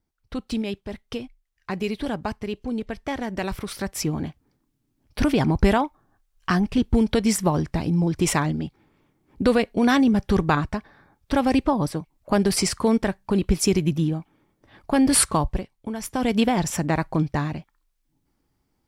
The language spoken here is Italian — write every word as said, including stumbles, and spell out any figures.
tutti i miei perché, addirittura battere i pugni per terra dalla frustrazione. Troviamo però anche il punto di svolta in molti salmi, dove un'anima turbata trova riposo quando si scontra con i pensieri di Dio, quando scopre una storia diversa da raccontare.